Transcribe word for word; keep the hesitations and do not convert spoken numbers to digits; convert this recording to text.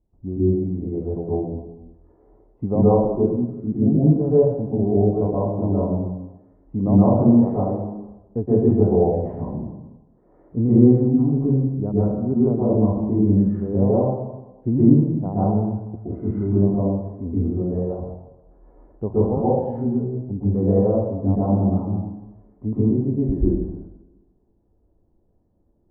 Jesus Person. Sie wachsen im unteren und oberen Land. Sie machen den Schein, es ist ein Wortstand. In ihrer Jugend, ja das Urteil macht ihnen schwer, finden sie zusammen auf der Schulbank in ihrer Lehre. Doch trotz Schule und Lehre in diesem Moment, die sind sie bis heute.